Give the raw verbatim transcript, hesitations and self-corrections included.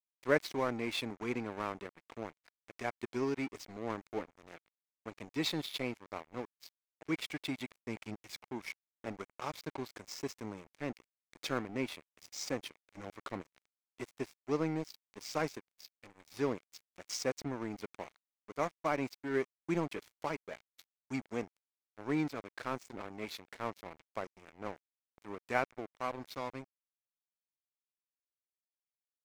Threats to our nation waiting around every corner. Adaptability is more important than ever. When conditions change without notice, quick strategic thinking is crucial, and with obstacles consistently impending, determination is essential in overcoming them. It's this willingness, decisiveness, and resilience that sets Marines apart. With our fighting spirit, we don't just fight battles, we win. Marines are the constant our nation counts on to fight the unknown. Through adaptable problem solving,